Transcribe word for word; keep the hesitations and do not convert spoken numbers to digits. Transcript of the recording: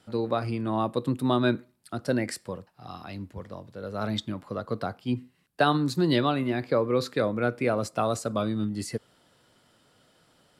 do úvahy. No a potom tu máme ten export a import, alebo teda zahraničný obchod ako taký. Tam sme nemali nejaké obrovské obraty, ale stále sa bavíme v desiatkách